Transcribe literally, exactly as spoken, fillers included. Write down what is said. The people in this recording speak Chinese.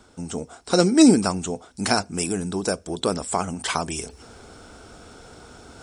当中，他的命运当中，你看每个人都在不断的发生差别。